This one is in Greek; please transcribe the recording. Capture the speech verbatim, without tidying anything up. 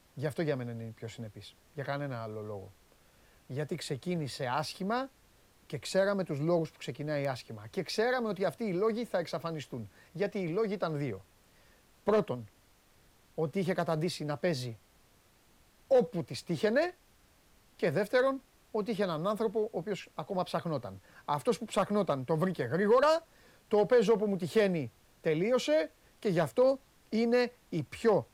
Γι' αυτό για μένα είναι πιο συνεπής. Για κανένα άλλο λόγο. Γιατί ξεκίνησε άσχημα και ξέραμε τους λόγους που ξεκινάει άσχημα. Και ξέραμε ότι αυτοί οι λόγοι θα εξαφανιστούν. Γιατί οι λόγοι ήταν δύο. Πρώτον, ότι είχε καταντήσει να παίζει όπου της τύχαινε. Και δεύτερον, ότι είχε έναν άνθρωπο ο οποίος ακόμα ψαχνόταν. Αυτός που ψαχνόταν το βρήκε γρήγορα, το παίζω όπου μου τυχαίνει τελείωσε και γι' αυτό είναι η πιο